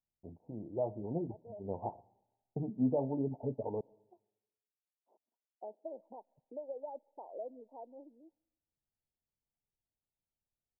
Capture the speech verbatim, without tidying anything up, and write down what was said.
死去要是有那个时间的话，你在屋里哪个角落？哦，废话，那个要巧了你才能。